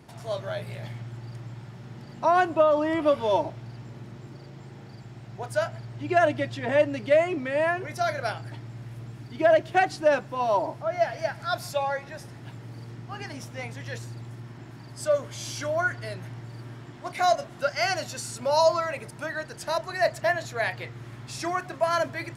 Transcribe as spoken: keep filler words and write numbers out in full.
club right here. Unbelievable. What's up? You gotta get your head in the game, man. What are you talking about? You gotta catch that ball. Oh yeah, yeah, I'm sorry. Just look at these things. They're just so short, and look how the, the end is just smaller and it gets bigger at the top. Look at that tennis racket. Short at the bottom, big at the